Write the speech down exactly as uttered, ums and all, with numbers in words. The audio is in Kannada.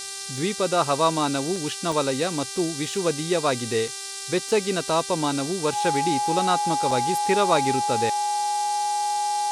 ದ್ವೀಪದ ಹವಾಮಾನವು ಉಷ್ಣವಲಯ ಮತ್ತು ವಿಷುವದೀಯವಾಗಿದೆ, ಬೆಚ್ಚಗಿನ ತಾಪಮಾನವು ವರ್ಷವಿಡೀ ತುಲನಾತ್ಮಕವಾಗಿ ಸ್ಥಿರವಾಗಿರುತ್ತದೆ.